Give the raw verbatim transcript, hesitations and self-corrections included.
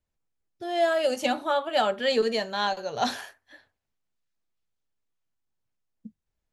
对呀，有钱花不了，这有点那个了。